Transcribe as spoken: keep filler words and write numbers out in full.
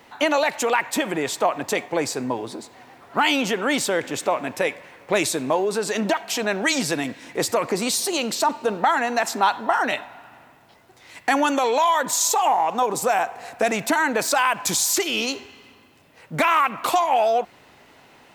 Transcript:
Intellectual activity is starting to take place in Moses. Range and research is starting to take place in Moses. Induction and reasoning is starting, because he's seeing something burning that's not burning. And when the Lord saw, notice that, that he turned aside to see, God called